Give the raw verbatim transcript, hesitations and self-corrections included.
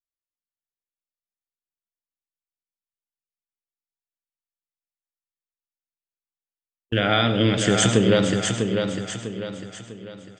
Claro, demasiado, súper gracias, súper gracias, súper gracias, súper gracias.